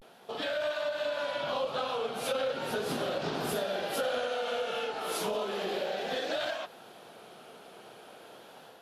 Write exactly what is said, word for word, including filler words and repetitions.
Nie oddałem serce swe, serce swoje.